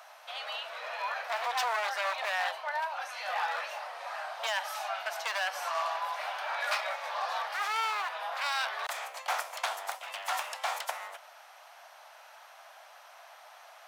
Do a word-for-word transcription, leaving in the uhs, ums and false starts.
Amy? Medical tour is open. Yes, let's do this.